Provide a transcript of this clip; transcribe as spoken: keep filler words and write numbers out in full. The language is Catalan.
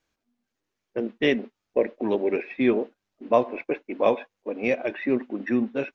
S'entén per col·laboració amb altres festivals quan hi ha accions conjuntes